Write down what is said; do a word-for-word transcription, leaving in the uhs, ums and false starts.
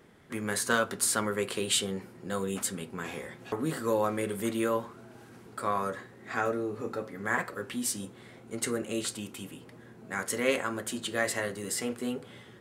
We messed up, it's summer vacation, no need to make my hair. A week ago I made a video called how to hook up your Mac or P C into an H D T V. Now today I'm going to teach you guys how to do the same thing